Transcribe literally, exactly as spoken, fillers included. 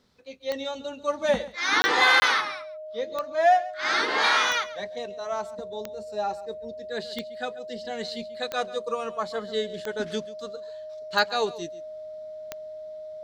কে নিয়ন্ত্রণ করবে? কে করবে? দেখেন তারা আজকে বলতেছে আজকে প্রতিটা শিক্ষা প্রতিষ্ঠানে শিক্ষা কার্যক্রমের পাশাপাশি এই বিষয়টা যুক্ত থাকা উচিত।